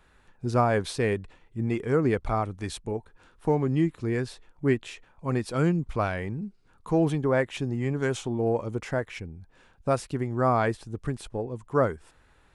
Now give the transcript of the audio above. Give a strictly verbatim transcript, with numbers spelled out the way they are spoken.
as I have said in the earlier part of this book, form a nucleus which, on its own plane, calls into action the universal law of attraction, thus giving rise to the principle of growth.